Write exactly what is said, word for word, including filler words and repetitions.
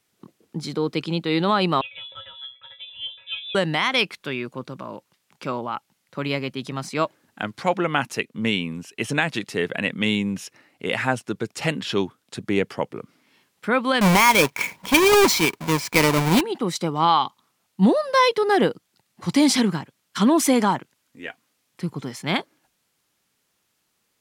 自動的にというのは今problematic という言葉を今日は取り上げていきますよ。And problematic means, it's an adjective and it means it has the potential to be a problem. Problematic 形容詞ですけれども意味としては問題となるポテンシャルがある可能性がある、yeah. ということですね。